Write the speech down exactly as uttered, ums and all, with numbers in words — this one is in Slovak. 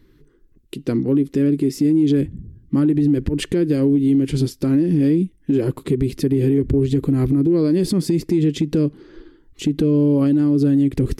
keď tam boli v tej veľkej sieni, že mali by sme počkať a uvidíme, čo sa stane, hej, že ako keby chceli Harryho použiť ako návnadu, ale nie som si istý, že či to, či to aj naozaj niekto